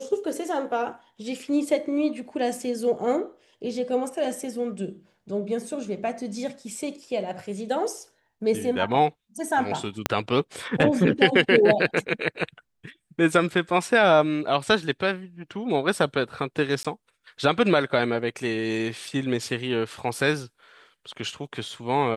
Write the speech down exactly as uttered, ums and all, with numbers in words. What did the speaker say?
je trouve que c'est sympa. J'ai fini cette nuit, du coup, la saison un et j'ai commencé la saison deux. Donc, bien sûr, je vais pas te dire qui c'est qui a la présidence, mais c'est marrant. Évidemment, C'est on sympa. se doute un peu. On se doute un peu, ouais. Mais ça me fait penser à... hum, Alors ça, je l'ai pas vu du tout, mais en vrai, ça peut être intéressant. J'ai un peu de mal quand même avec les films et séries euh, françaises, parce que je trouve que souvent,